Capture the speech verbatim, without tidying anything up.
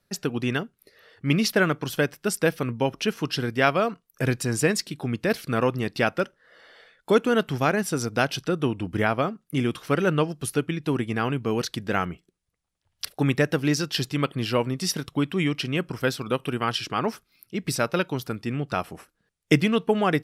година министъра на просветата Стефан Бобчев учредява рецензентски комитет в Народния театър, който е натоварен със задачата да одобрява или отхвърля ново постъпилите оригинални български драми. В комитета влизат шестима книжовници, сред които и учения професор доктор Иван Шишманов и писателя Константин Мотафов. Един от по-младите